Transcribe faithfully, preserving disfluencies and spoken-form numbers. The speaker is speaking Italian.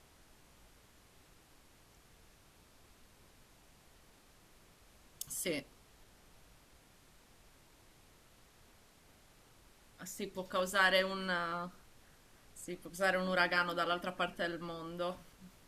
Sì, sì, può causare un, sì, può causare un uragano dall'altra parte del mondo.